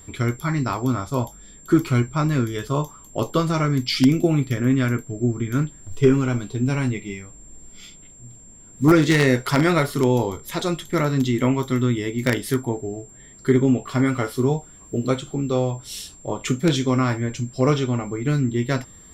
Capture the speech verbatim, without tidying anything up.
결판이 나고 나서 그 결판에 의해서 어떤 사람이 주인공이 되느냐를 보고 우리는 대응을 하면 된다는 얘기예요. 물론 이제 가면 갈수록 사전투표라든지 이런 것들도 얘기가 있을 거고, 그리고 뭐 가면 갈수록 뭔가 조금 더 어, 좁혀지거나 아니면 좀 벌어지거나 뭐 이런 얘기가